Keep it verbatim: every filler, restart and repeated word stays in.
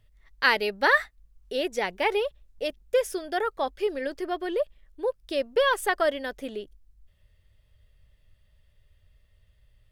ଆରେ ବାଃ! ଏ ଜାଗାରେ ଏତେ ସୁନ୍ଦର କଫି ମିଳୁଥିବ ବୋଲି ମୁଁ କେବେ ଆଶା କରିନଥିଲି ।